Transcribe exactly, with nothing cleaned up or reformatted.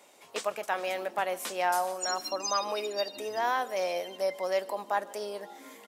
y porque también me parecía una forma muy divertida de, de poder compartir